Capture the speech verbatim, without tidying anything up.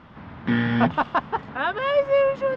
همه شد.